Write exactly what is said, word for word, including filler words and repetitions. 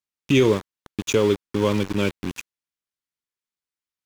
пела, — отвечал Иван Игнатьевич.